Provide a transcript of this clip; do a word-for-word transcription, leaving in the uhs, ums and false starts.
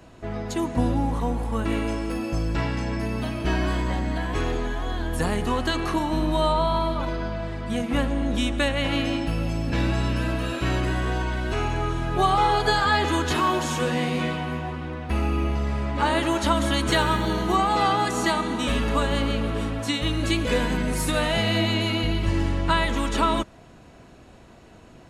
就不后悔，再多的苦我也愿意背。我的爱如潮水，爱如潮水将我向你推，紧紧跟随。爱如潮